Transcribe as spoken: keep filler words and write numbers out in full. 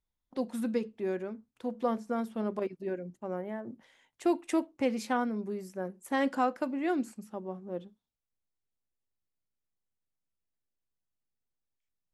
dokuzu bekliyorum. Toplantıdan sonra bayılıyorum falan. Yani çok çok perişanım bu yüzden. Sen kalkabiliyor musun sabahları?